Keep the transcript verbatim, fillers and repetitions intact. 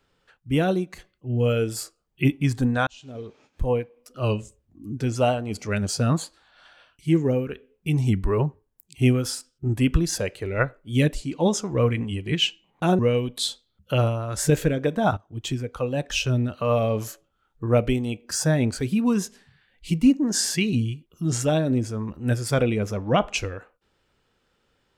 Bialik was is the national poet of the Zionist Renaissance. He wrote in Hebrew. He was deeply secular, yet he also wrote in Yiddish and wrote uh, Sefer Agadah, which is a collection of rabbinic sayings. So he was he didn't see Zionism necessarily as a rupture.